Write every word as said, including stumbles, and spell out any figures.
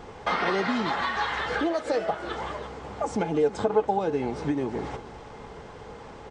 انا ديما يلا تصيفط اسمح لي تخربيق هو هذا يونس بيني وبينك.